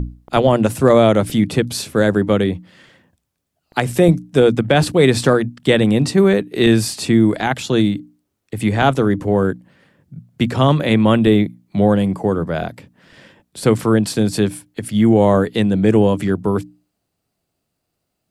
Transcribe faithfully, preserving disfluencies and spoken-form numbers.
I wanted to throw out a few tips for everybody. I think the the best way to start getting into it is to actually, if you have the report, become a Monday morning quarterback. So for instance, if if you are in the middle of your birth